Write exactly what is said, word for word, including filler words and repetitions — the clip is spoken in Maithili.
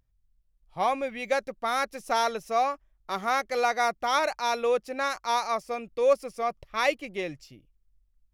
हम विगत पाँच सालसँ अहाँक लगातार आलोचना आ असंतोषसँ थाकि गेल छी।